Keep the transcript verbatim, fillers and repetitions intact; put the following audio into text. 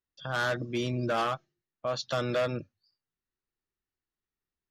had been the first under